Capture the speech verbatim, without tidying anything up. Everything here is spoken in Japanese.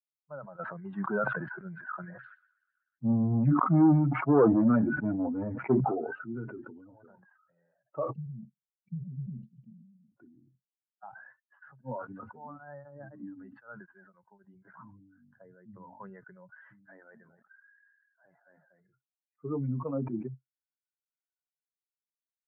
まだまだその未熟だったりするんですかね。うん、未熟とは言えないですね、もうね、結構優れてると思います。そうなんですね。たあ、そこはありますね。そこはやはり一緒なんですね、そのコーディングの界隈と翻訳の界隈でも。はいはいはい。それを見抜かないといけない。